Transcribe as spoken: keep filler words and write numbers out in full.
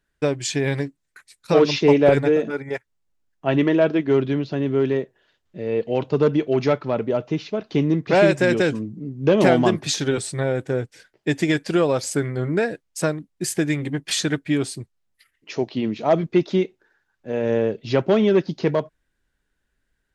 Güzel bir şey yani, O karnım patlayana şeylerde, kadar ye. animelerde gördüğümüz hani böyle e, ortada bir ocak var, bir ateş var. Kendin pişirip Evet, evet, evet. yiyorsun. Değil mi o Kendin mantık? pişiriyorsun, evet, evet. Eti getiriyorlar senin önüne. Sen istediğin gibi pişirip yiyorsun. Çok iyiymiş. Abi peki e, Japonya'daki kebap